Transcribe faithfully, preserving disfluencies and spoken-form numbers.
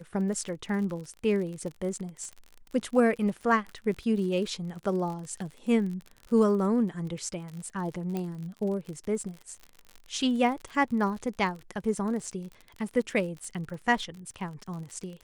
from Mister Turnbull's theories of business, which were in flat repudiation of the laws of Him who alone understands either man or his business, she yet had not a doubt of his honesty, as the trades and professions count honesty.